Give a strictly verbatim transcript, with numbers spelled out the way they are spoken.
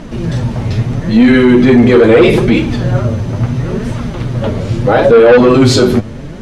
You didn't give an eighth beat, right? The old elusive